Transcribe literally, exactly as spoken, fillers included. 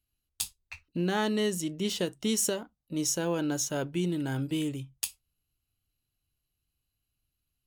Nane zidisha tisa ni sawa na sabini na mbili.